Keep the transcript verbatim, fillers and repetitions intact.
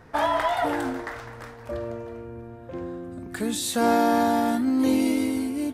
'Cause I